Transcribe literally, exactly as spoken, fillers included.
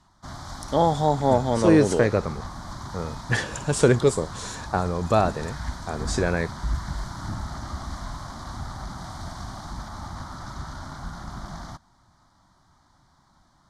あははは、そういう使い方も、うん、それこそあのバーでね、あの知らない